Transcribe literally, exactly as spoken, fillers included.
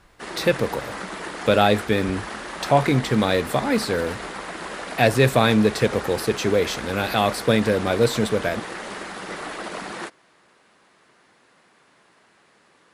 typical, but I've been talking to my advisor as if I'm the typical situation. And I'll explain to my listeners what that